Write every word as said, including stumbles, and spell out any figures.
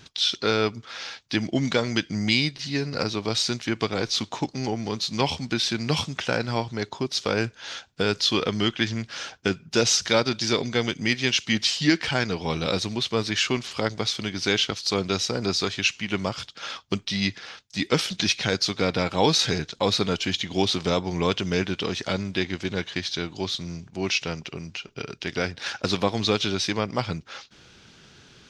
ähm, dem Umgang mit Medien. Also was sind wir bereit zu gucken, um uns noch ein bisschen, noch einen kleinen Hauch mehr Kurzweil äh, zu ermöglichen. Äh, dass gerade dieser Umgang mit Medien spielt hier keine Rolle. Also muss man sich schon fragen, was für eine Gesellschaft soll das sein, dass solche Spiele macht und die die Öffentlichkeit sogar da raushält, außer natürlich die große Werbung, Leute, meldet euch an, der Gewinner kriegt der großen Wohlstand und äh, dergleichen. Also warum sollte das jemand machen?